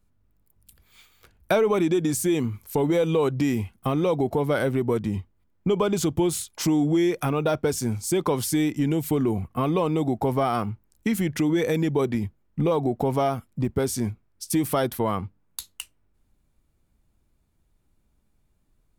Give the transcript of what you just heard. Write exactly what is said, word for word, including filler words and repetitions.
Everybody dey the same for where law dey, and law go cover everybody. Nobody suppose throw away another person sake of say you no follow, and law no go cover am. If you throw away anybody, law go cover the person. Still fight for am.